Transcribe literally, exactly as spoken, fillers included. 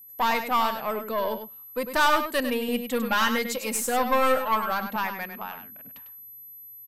Python or Go without the need to manage a server or runtime environment.